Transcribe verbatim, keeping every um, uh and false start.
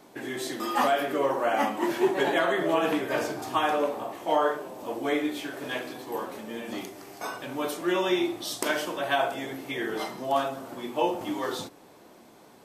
Introduce you. We try to go around, but every one of you has a title, a part, a way that you're connected to our community. And what's really special to have you here is, one, we hope you are